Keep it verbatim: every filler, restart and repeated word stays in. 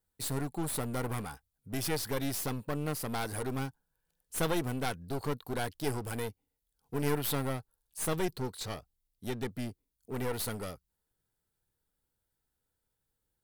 यसहरूको सन्दर्भमा विशेष गरी सम्पन्न समाजहरूमा सबैभन्दा दुःखद कुरा के हो भने उनीहरूसँग सबै थोक छ, यद्यपि उनीहरूसँग